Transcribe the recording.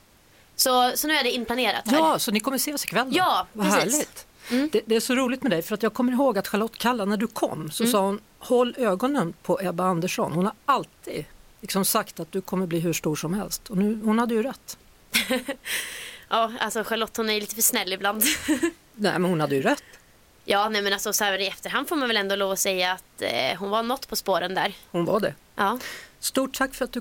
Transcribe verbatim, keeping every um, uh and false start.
Så, så nu är det inplanerat här. Ja, så ni kommer se oss ikväll då? Ja, vad precis. Härligt. Mm. Det, det är så roligt med dig för att jag kommer ihåg att Charlotte Kalla, när du kom så mm. sa hon, håll ögonen på Ebba Andersson. Hon har alltid liksom sagt att du kommer bli hur stor som helst. Och nu, hon hade ju rätt. Ja, alltså Charlotte, hon är lite för snäll ibland. Nej, men hon hade ju rätt. Ja, nej, men alltså så här i efterhand får man väl ändå lov att säga att eh, hon var något på spåren där. Hon var det. Ja. Stort tack för att du